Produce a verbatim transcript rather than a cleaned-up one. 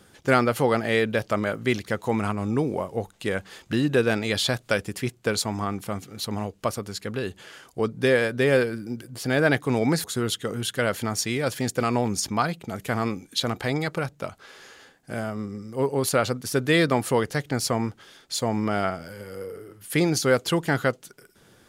Den andra frågan är detta med vilka kommer han att nå och eh, blir det den ersättare till Twitter som han, som han hoppas att det ska bli. Och det, det, sen är den ekonomisk också, hur ska, hur ska det här finansieras? Finns det en annonsmarknad? Kan han tjäna pengar på detta? Um, och, och sådär. Så, så det är de frågetecknen som, som uh, finns och jag tror kanske att